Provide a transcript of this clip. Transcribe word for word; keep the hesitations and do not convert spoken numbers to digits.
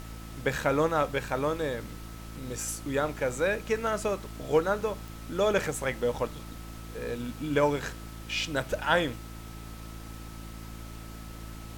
בחלון, בחלון מסוים כזה, כן מה לעשות, רונלדו לא הולך לשחק ביכולת לאורך שנתיים.